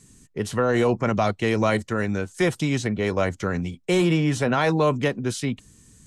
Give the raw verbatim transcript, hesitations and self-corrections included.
It's very open about gay life during the fifties and gay life during the eighties. And I love getting to see